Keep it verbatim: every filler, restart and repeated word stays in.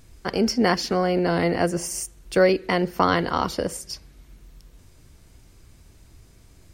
Internationally known as a street and fine artist.